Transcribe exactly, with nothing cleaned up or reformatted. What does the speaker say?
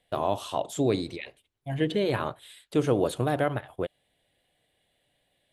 要好做一点。但是这样，就是我从外边买回。